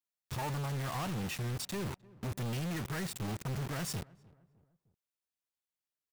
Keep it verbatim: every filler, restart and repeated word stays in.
Call them on your auto insurance too, with the Name Your Price tool from Progressive.